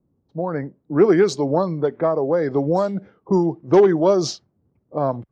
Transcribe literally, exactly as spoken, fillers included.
this morning really is the one that got away, the one who, though he was um,